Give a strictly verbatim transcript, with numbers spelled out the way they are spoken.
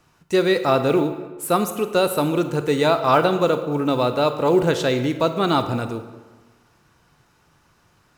ತ್ಯವೇ ಆದರೂ ಸಂಸ್ಕೃತ ಸಮೃದ್ಧತೆಯ ಆಡಂಬರಪೂರ್ಣವಾದ ಪ್ರೌಢ ಶೈಲಿ ಪದ್ಮನಾಭನದು.